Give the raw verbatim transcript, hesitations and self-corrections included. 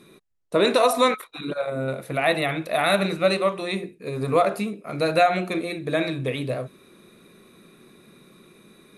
طب انت اصلا في ال- في العادي يعني، انت يعني انا بالنسبه لي برضو ايه دلوقتي، ده ده ممكن ايه البلان البعيده قوي.